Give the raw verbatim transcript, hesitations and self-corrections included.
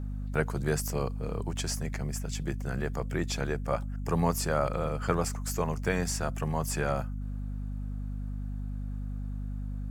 preko dvjesto uh, učesnika. Mislim da će biti jedna lijepa priča, lijepa promocija uh, hrvatskog stolnog tenisa, promocija